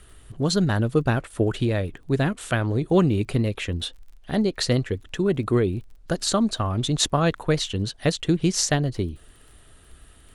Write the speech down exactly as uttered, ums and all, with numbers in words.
was a man of about forty-eight, without family or near connections, and eccentric to a degree that sometimes inspired questions as to his sanity.